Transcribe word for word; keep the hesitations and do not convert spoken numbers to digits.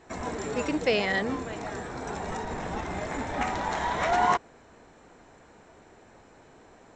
He can fan.